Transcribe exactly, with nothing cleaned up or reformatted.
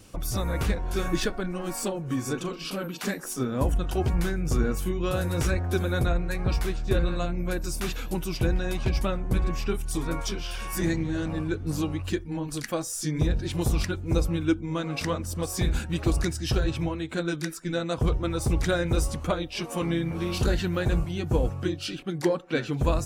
an der Kette. Ich hab ein neues Hobby, seit heute schreibe ich Texte auf einer Tropenminsel, als Führer einer Sekte. Wenn ein Anhänger spricht, ja dann langweilt es mich, und so schlender ich entspannt mit dem Stift zu dem Tisch. Sie hängen mir an den Lippen so wie Kippen und sind fasziniert. Ich muss nur schnippen, dass mir Lippen meinen Schwanz massieren. Wie Klaus Kinski schrei ich Monika Lewinsky, danach hört man es nur klein, dass die Peitsche von innen liegt. Streichel meinen Bierbauch, Bitch, ich bin gottgleich, und was